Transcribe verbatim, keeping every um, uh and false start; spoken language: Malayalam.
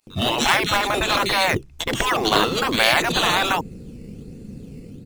മൊബൈൽ പേയ്മെന്റുകളൊക്കെ ഇപ്പോൾ നല്ല വേഗത്തിലായല്ലോ.